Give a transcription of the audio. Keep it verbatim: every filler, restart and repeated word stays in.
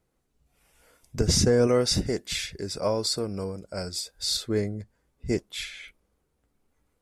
The sailor's hitch is also known as swing hitch.